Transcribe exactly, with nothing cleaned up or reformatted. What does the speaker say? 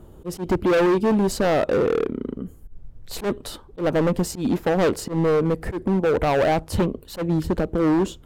Det bliver jo ikke lige så øh, slemt, eller hvad man kan sige, i forhold til med, med køkken, hvor der jo er ting, service, der bruges